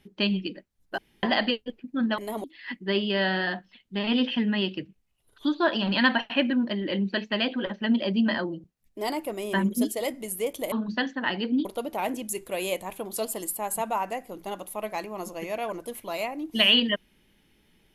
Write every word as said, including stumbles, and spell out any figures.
تاني كده. لا بجد خصوصا لو انها م- زي آه، ليالي الحلمية كده. خصوصا يعني انا بحب الم- المسلسلات والافلام القديمة قوي. انا كمان فاهمين. المسلسلات بالذات لان مسلسل عجبني. مرتبطة عندي بذكريات. عارفة مسلسل الساعة سبعة ده كنت انا بتفرج عليه وانا صغيرة وانا طفلة يعني. العيلة.